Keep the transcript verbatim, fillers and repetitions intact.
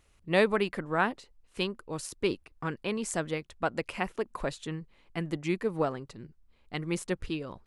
Nobody could write, think or speak on any subject but the Catholic question and the Duke of Wellington and Mister Peel.